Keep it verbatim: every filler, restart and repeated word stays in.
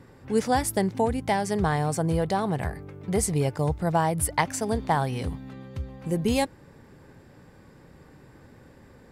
With less than forty thousand miles on the odometer, this vehicle provides excellent value. The B M W